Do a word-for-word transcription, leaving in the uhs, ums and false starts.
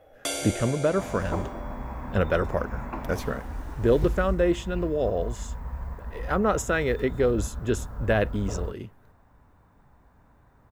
become a better friend and a better partner. That's right. Build the foundation and the walls. I'm not saying it, it goes just that easily.